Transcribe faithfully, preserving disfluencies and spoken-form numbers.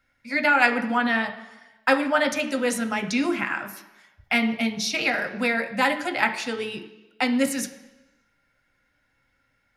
figured out I would want to, I would want to take the wisdom I do have and, and share where that could actually, and this is